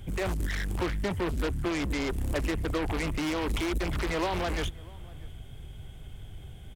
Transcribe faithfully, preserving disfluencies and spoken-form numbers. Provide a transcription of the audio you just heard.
Putem pur și simplu să spui de aceste două cuvinte, e ok, pentru că ne luăm la mișto.